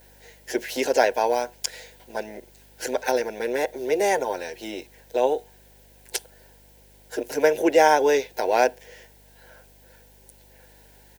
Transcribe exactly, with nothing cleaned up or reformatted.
คือพี่เข้าใจป่ะว่ามันคืออะไรมันไม่ไม่แน่นอนเลยพี่แล้วคือคือแม่งพูดยากเว้ยแต่ว่า